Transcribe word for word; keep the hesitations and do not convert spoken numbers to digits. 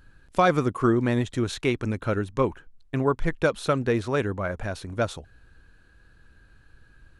Five of the crew managed to escape in the cutter's boat and were picked up some days later by a passing vessel.